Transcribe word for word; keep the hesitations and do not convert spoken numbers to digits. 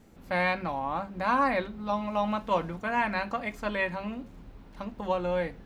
แฟนหรอได้ลองลองมาตรวจดูก็ได้นะก็เอ็กซเรย์ทั้งทั้งตัวเลย